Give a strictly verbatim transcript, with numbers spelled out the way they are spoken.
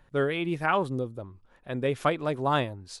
There are eighty thousand of them, and they fight like lions.